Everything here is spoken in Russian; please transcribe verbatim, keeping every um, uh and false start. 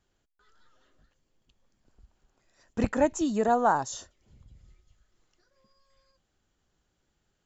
прекрати ералаш